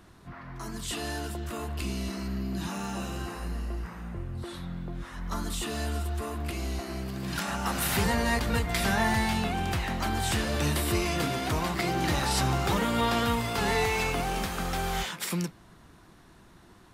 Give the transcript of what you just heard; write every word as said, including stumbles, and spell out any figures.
On the trail of broken hearts, on the trail of broken hearts, I'm feeling like McClane. On the trail, bare feet on the broken glass, I wanna run away from the